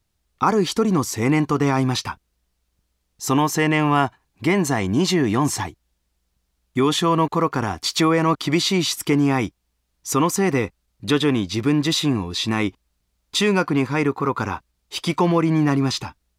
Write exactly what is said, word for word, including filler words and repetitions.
ある一人の青年と出会いました。その青年は現在にじゅうよんさい。幼少の頃から父親の厳しいしつけに遭い、そのせいで徐々に自分自身を失い、中学に入る頃から引きこもりになりました。